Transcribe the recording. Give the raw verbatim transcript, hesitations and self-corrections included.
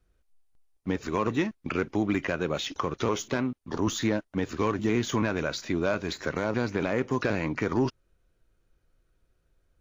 Medjugorje, República de Bashkortostán, Rusia. Medjugorje es una de las ciudades cerradas de la época en que Rusia